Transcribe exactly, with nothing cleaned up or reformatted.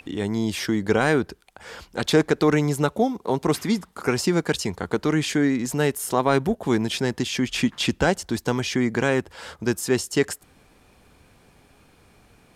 и они еще играют. А человек, который не знаком, он просто видит красивая картинка, а который еще и знает слова и буквы, начинает еще ч- читать, то есть там еще играет вот эта связь текст.